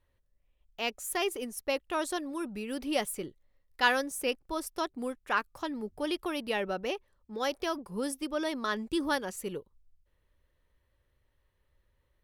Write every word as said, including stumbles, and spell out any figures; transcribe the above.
Excise ইঞ্চপেক্টৰজন মোৰ বিৰোধী আছিল কাৰণ চেকপোষ্টত মোৰ ট্ৰাকখন মুকলি কৰি দিয়াৰ বাবে মই তেওঁক ঘোচ দিবলৈ মান্তি হোৱা নাছিলোঁ।